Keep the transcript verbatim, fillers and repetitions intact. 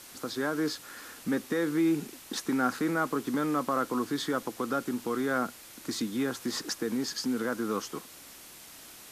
Στασιάδης μετέβη στην Αθήνα προκειμένου να παρακολουθήσει από κοντά την πορεία της υγείας της στενής συνεργάτηδός του.